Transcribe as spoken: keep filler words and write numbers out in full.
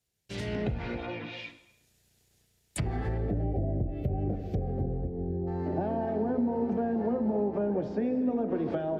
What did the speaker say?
we're moving, we're moving, we're seeing the Liberty Bell.